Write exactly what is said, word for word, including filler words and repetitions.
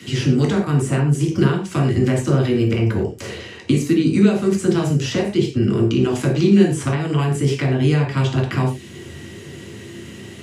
Mutterkonzern Signa von Investor René Benko. Wie es für die über fünfzehntausend Beschäftigten und die noch verbliebenen zweiundneunzig Galeria Karstadt Kauf